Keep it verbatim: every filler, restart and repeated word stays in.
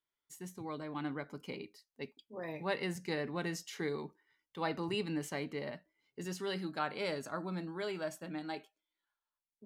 is this the world I want to replicate? Like, right. What is good? What is true? Do I believe in this idea? Is this really who God is? Are women really less than men? Like,